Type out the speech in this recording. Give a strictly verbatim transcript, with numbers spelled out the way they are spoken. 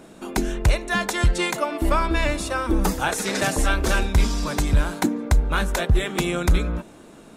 Enter church confirmation. Asinda sankandi kwadila. Master Demi on